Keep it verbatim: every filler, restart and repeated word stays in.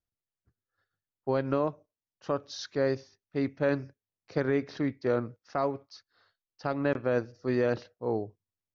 Bueno, Trotskiaeth, peipen, cerrig llwydion, ffawt, tangnefedd, fwyell, o.